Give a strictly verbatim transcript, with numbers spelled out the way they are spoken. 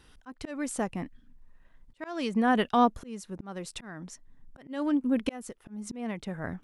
October second. Charlie is not at all pleased with Mother's terms, but no one would guess it from his manner to her.